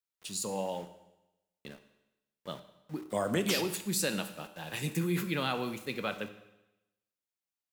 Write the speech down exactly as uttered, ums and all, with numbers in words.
which is all, you know, well, we, garbage. Yeah, we've, we've said enough about that. I think that we, you know, how we think about the